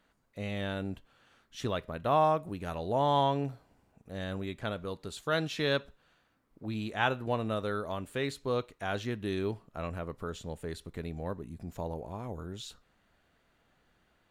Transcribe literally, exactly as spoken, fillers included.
And she liked my dog. We got along, and we had kind of built this friendship. We added one another on Facebook, as you do. I don't have a personal Facebook anymore, but you can follow ours.